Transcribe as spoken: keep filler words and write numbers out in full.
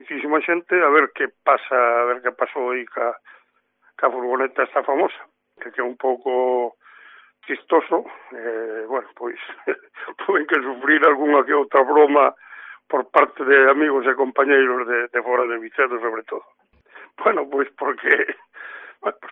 Muchísima xente a ver que pasa, a ver que pasou aí ca, ca furgoneta esta famosa, que é un pouco chistoso, eh, bueno, pois tuve que sufrir algunha que outra broma por parte de amigos e compañeiros de, de fora de Vicedo, sobre todo. Bueno, pois porque, bueno, pues